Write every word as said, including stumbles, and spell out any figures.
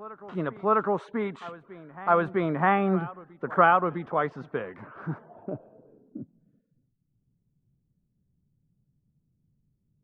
in a political speech, I was being hanged, I was being hanged the crowd would be twice as big.